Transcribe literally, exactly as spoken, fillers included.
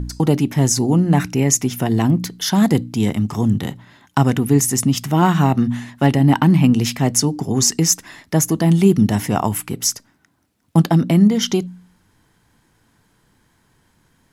oder die Person, nach der es dich verlangt, schadet dir im Grunde, aber du willst es nicht wahrhaben, weil deine Anhänglichkeit so groß ist, dass du dein Leben dafür aufgibst. Und am Ende steht